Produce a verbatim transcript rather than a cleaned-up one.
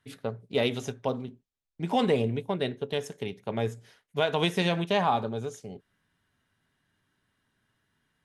E aí você pode me, me condene, me condene que eu tenho essa crítica, mas vai- talvez seja muito errada, mas assim.